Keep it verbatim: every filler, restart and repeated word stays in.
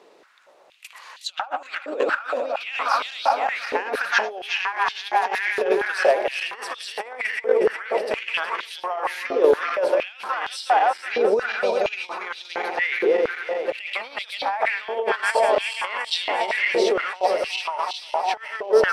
So how do we do it? How do we get half a joule per second? This was very important to recognize for our field because without that, we wouldn't be doing what we are doing today. The techniques packed full of energy into these short pulses.